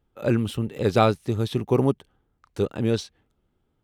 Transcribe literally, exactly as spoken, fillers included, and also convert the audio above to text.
علمہٕ سُنٛد اعزاز تہِ حٲصِل کوٚرمُت تہٕ أمۍ ٲس